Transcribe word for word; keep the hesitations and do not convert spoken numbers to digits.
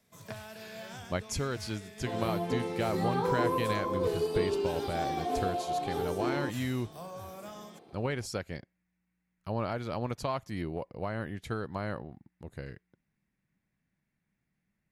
My turrets just took him out. Dude got one crack in at me with his baseball bat, and the turrets just came in. Now, why aren't you? Now, wait a second. I want. I just. I want to talk to you. Why aren't your turret? My. Okay.